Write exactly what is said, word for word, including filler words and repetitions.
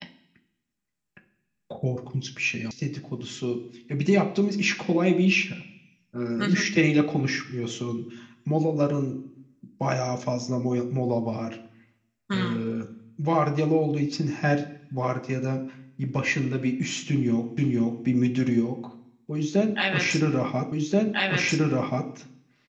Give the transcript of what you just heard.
Korkunç bir şey. Dedikodusu. Ya bir de yaptığımız iş kolay bir iş ya. Ee, müşteriyle konuşmuyorsun. Molaların bayağı fazla mola var. Ee, vardiyalı olduğu için her vardiyada bir başında bir üstün yok, gün yok, bir müdür yok. O yüzden Evet. aşırı rahat. O yüzden Evet. aşırı rahat.